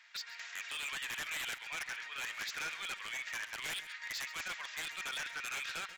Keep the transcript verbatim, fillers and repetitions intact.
en todo el Valle del Ebro y en la comarca de Buda y Maestrazgo, en la provincia de Teruel, y se encuentra, por cierto, en alerta naranja